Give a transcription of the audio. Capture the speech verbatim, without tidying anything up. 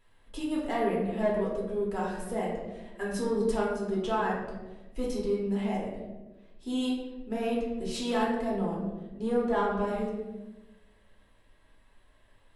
King of Erin heard what the Gruagach said, and saw the tongues of the giant fitted in the head. He made the Shian Canon kneel down by his